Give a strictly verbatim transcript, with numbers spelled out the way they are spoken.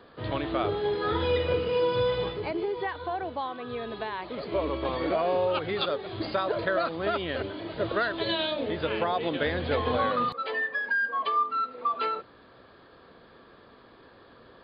twenty-five. And who's that photobombing you in the back? Who's photobombing? Oh, he's a South Carolinian. He's a problem banjo player.